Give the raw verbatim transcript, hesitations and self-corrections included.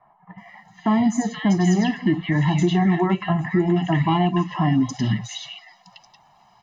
Scientists from the near future have begun work on creating a viable time machine.